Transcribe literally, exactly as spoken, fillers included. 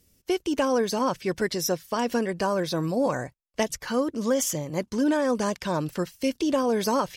fifty dollars off your purchase of five hundred dollars or more. That's code LISTEN at Blue Nile dot com for fifty dollars off